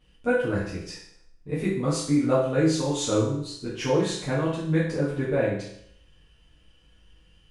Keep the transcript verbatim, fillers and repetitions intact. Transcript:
But let it. If it must be Lovelace or Soames, the choice cannot admit of debate.